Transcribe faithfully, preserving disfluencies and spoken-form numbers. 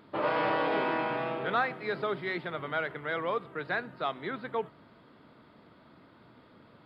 Tonight, the Association of American Railroads presents a musical...